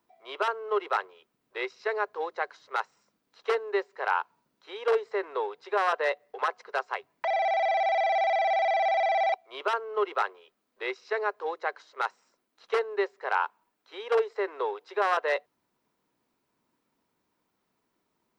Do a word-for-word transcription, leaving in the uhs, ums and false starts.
にばん乗り場に列車が到着します。危険ですから黄色い線の内側でお待ちください。にばん乗り場に列車が到着します。危険ですから黄色い線の内側で